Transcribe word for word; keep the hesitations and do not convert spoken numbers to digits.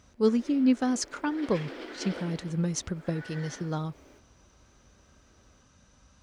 "Will the universe crumble?" she cried with a most provoking little laugh.